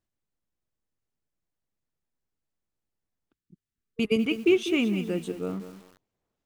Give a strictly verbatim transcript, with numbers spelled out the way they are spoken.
Bilindik bir şey miydi acaba?